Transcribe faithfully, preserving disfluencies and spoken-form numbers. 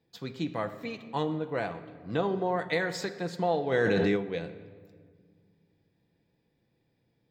So we keep our feet on the ground. No more air sickness malware to deal with.